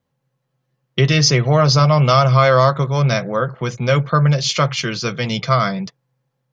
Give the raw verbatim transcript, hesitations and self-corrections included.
It is a horizontal non-hierarchical network with no permanent structures of any kind.